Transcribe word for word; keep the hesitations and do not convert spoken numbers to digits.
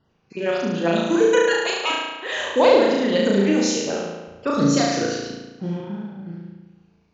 这个很热，我以为就是人怎么热血的，就很现实的事情。嗯。